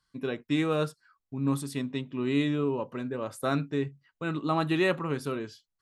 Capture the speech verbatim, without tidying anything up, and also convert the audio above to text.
interactivas, uno se siente incluido, aprende bastante. Bueno, la mayoría de profesores.